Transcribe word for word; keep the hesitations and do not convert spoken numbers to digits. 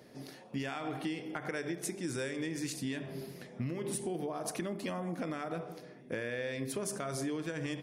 de água que, acredite se quiser, ainda existia muitos povoados que não tinham água encanada é, em suas casas, e hoje a gente